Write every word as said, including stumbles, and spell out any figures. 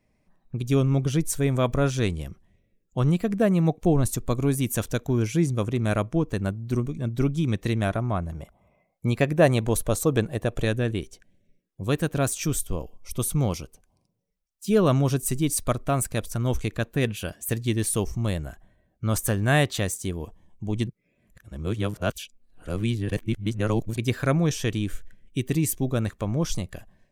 где он мог жить своим воображением. Он никогда не мог полностью погрузиться в такую жизнь во время работы над, друг, над другими тремя романами. Никогда не был способен это преодолеть. В этот раз чувствовал, что сможет. Тело может сидеть в спартанской обстановке коттеджа среди лесов Мэна, но остальная часть его будет, где хромой шериф и три испуганных помощника